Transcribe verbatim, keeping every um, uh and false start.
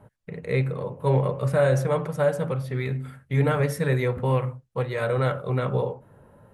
Eh, eh, co- como, o sea, se me han pasado desapercibidos. Y una vez se le dio por, por llevar una, una, bo-